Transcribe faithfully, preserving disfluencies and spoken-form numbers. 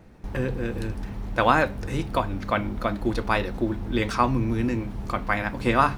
เออๆๆแต่ว่าเฮ้ยก่อนก่อนก่อนกูจะไปเดี๋ยวกูเลี้ยงข้าวมึงมื้อนึงก่อนไปนะโอเคเปล่า